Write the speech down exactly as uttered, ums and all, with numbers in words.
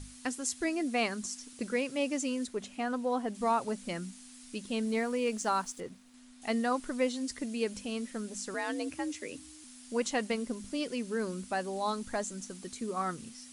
As the spring advanced, the great magazines which Hannibal had brought with him became nearly exhausted, and no provisions could be obtained from the surrounding country, which had been completely ruined by the long presence of the two armies.